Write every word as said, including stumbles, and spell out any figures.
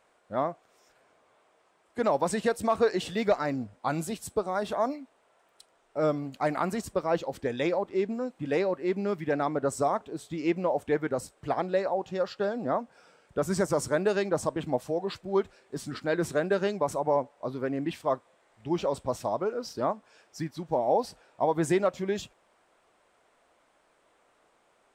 Ja? Genau, was ich jetzt mache, ich lege einen Ansichtsbereich an. Ähm, einen Ansichtsbereich auf der Layout-Ebene. Die Layout-Ebene, wie der Name das sagt, ist die Ebene, auf der wir das Plan-Layout herstellen. Ja? Das ist jetzt das Rendering, das habe ich mal vorgespult. Ist ein schnelles Rendering, was aber, also wenn ihr mich fragt, durchaus passabel ist. Ja? Sieht super aus. Aber wir sehen natürlich,